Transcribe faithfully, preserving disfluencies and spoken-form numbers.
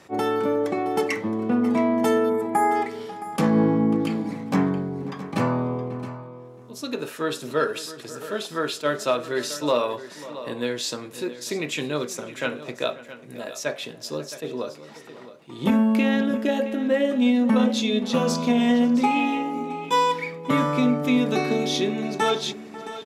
Let's look at the first verse, because the first verse starts out very slow, and there's some signature notes that I'm trying to pick up in that section. So let's take a look. You can look at the menu, but you just can't eat. You can feel the cushions, but you